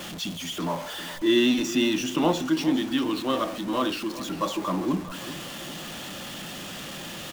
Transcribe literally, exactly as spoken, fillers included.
critique justement. Et c'est justement ce que tu viens de dire rejoint rapidement les choses qui se passent au Cameroun.